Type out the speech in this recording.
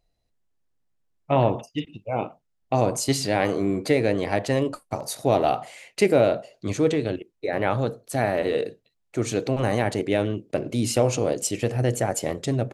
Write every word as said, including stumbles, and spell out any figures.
哦，其实啊，哦，其实啊，你这个你还真搞错了。这个你说这个榴莲，然后在就是东南亚这边本地销售啊，其实它的价钱真的